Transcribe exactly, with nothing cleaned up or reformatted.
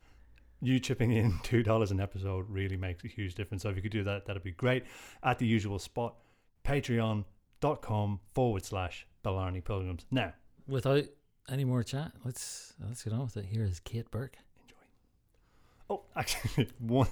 you chipping in two dollars an episode really makes a huge difference. So if you could do that, that'd be great. At the usual spot, patreon.com forward slash Blarney Pilgrims. Now, without any more chat, let's let's get on with it. Here is Kate Burke. Enjoy. Oh, actually, one